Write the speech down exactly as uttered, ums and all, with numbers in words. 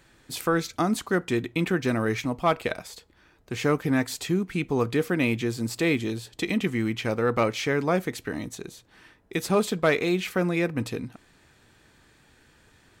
Its first unscripted intergenerational podcast. The show connects two people of different ages and stages to interview each other about shared life experiences. It's hosted by Age Friendly Edmonton.